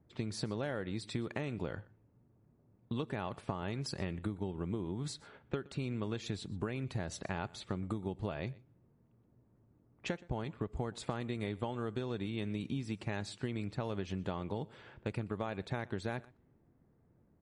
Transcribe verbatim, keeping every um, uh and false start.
similarities to Angler. Lookout finds and Google removes thirteen malicious brain test apps from Google Play. Checkpoint reports finding a vulnerability in the EasyCast streaming television dongle that can provide attackers access.